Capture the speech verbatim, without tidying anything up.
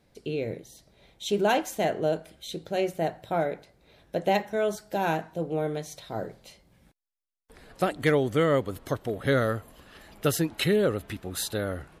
ears. She likes that look, she plays that part, but that girl's got the warmest heart. That girl there with purple hair doesn't care if people stare.